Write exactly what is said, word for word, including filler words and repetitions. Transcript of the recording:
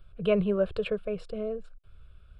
Again he lifted her face to his.